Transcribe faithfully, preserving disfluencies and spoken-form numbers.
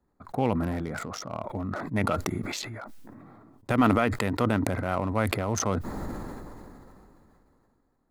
kolme neljäsosaa on negatiivisia. Tämän väitteen todenperää on vaikea osoittaa.